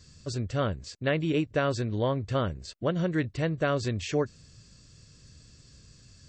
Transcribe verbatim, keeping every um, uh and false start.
thousand tons, ninety-eight thousand long tons, one hundred ten thousand short